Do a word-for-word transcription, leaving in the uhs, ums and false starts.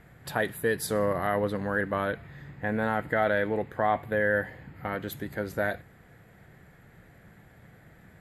tight fit, so I wasn't worried about it. And then I've got a little prop there uh, just because that